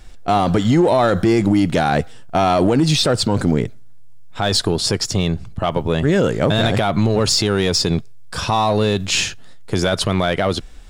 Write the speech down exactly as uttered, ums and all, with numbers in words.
Uh, but you are a big weed guy. Uh, when did you start smoking weed? High school, sixteen, probably. Really? Okay. And then I got more serious in college because that's when like I was